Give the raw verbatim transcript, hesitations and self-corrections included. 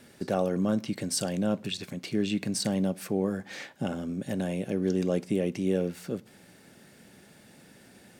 A dollar a month you can sign up. There's different tiers you can sign up for. Um, and I, I really like the idea of, of